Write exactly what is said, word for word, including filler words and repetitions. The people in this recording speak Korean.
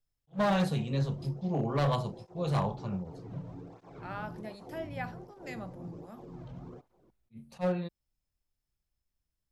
로마에서 인해서 북부로 올라가서 북부에서 아웃하는 것 같은데. 아, 그냥 이탈리아 한 군데만 보는 거야? 이탈리아